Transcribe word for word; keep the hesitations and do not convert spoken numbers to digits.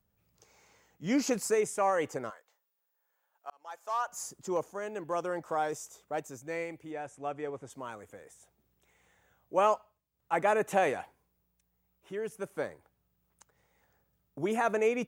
You should say sorry tonight. Uh, my thoughts to a friend and brother in Christ, writes his name, P S, love you, with a smiley face. Well, I got to tell you, here's the thing. We have an eighty